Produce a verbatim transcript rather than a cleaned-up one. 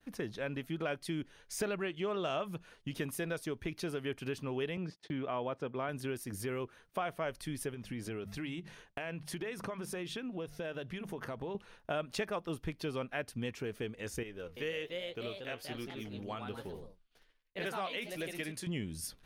And if you'd like to celebrate your love, you can send us your pictures of your traditional weddings to our WhatsApp line zero six zero, five five two, seven three zero three. And today's conversation with uh, that beautiful couple, um, check out those pictures on at Metro F M S A. They, they, they look absolutely, absolutely wonderful. wonderful. It is now eight. Let's get into news.